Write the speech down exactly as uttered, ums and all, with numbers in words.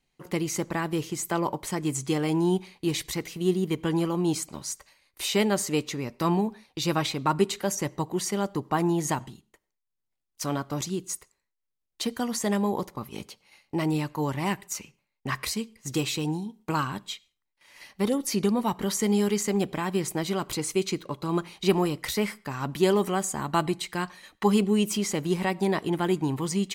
který se právě chystalo obsadit sdělení, jež před chvílí vyplnilo místnost. Vše nasvědčuje tomu, že vaše babička se pokusila tu paní zabít. Co na to říct? Čekalo se na mou odpověď, na nějakou reakci, na křik, zděšení, pláč. Vedoucí domova pro seniory se mě právě snažila přesvědčit o tom, že moje křehká, bělovlasá babička, pohybující se výhradně na invalidním vozíčku,